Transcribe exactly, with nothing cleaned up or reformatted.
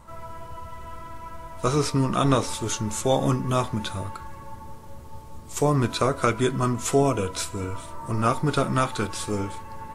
Was ist nun anders zwischen Vor- und Nachmittag? Vormittag halbiert man vor der zwölf und Nachmittag nach der zwölf.